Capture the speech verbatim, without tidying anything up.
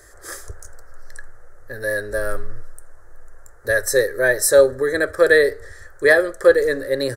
And then um, that's it, right? So we're gonna put it. We haven't put it in any